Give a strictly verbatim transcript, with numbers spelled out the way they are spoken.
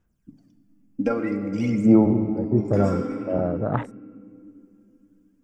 دوري انجليزي و... أكيد طبعا. آه، ده أحسن.